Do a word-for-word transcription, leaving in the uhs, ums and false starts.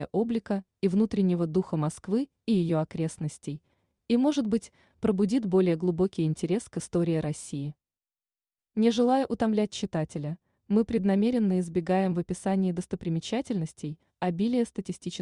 облика и внутреннего духа Москвы и ее окрестностей, и, может быть, пробудит более глубокий интерес к истории России. Не желая утомлять читателя, мы преднамеренно избегаем в описании достопримечательностей обилия статистических